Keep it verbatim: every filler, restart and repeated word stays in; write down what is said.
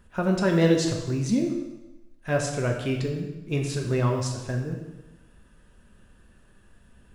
Haven't I managed to please you? Asked Rakitin, instantly almost offended.